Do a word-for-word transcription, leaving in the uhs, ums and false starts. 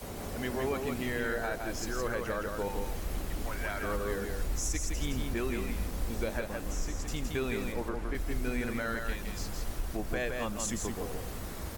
I mean, we're looking here at this Zero Hedge article you pointed out earlier. sixteen billion is the headline. sixteen billion, over fifty million Americans will bet on the Super Bowl.